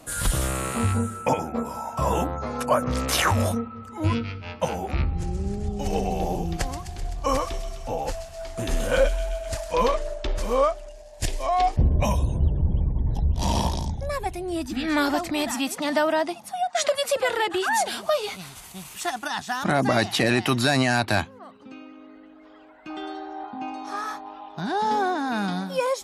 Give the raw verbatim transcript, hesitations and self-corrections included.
Nawet niedźwiedź. Nawet niedźwiedź nie dał rady. Что мне теперь robić? Ой. Przepraszam. Пробачьте, але тут занято.